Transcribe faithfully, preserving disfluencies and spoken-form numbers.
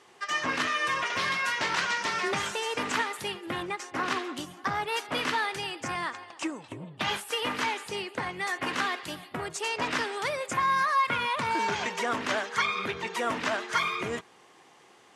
मिट जाऊंगा, मिट जाऊंगा।